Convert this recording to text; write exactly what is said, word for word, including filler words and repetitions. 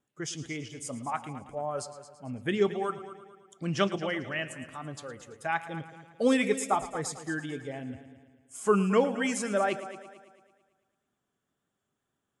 Christian Cage gets some mocking applause on the video board when Jungle Boy ran from commentary to attack him, only to get stopped by security again for no reason that I